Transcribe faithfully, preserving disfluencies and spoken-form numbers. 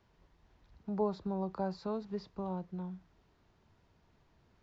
босс молокосос бесплатно